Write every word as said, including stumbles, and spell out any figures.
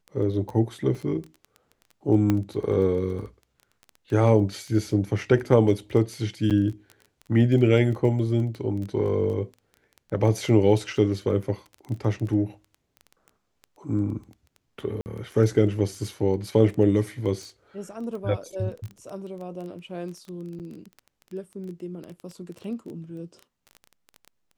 äh, so einen Kokslöffel. Und äh, ja, und dass die es dann versteckt haben, als plötzlich die Medien reingekommen sind. Und äh, ja, aber hat sich schon rausgestellt, es war einfach ein Taschentuch. Und äh, ich weiß gar nicht, was das war. Das war nicht mal ein Löffel, was. Ja, das andere war, Herz. äh, das andere war dann anscheinend so ein Löffel, mit dem man einfach so Getränke umrührt.